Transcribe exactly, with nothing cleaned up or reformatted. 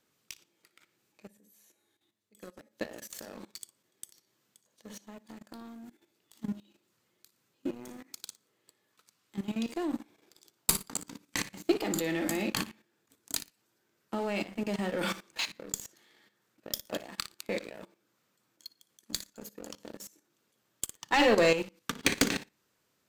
I guess it's, it goes like this. So put this side back on and here, and there you go. I think I'm doing it right. Oh wait, I think I had it wrong backwards. But oh yeah, here you go. It's supposed to be like this. Either way,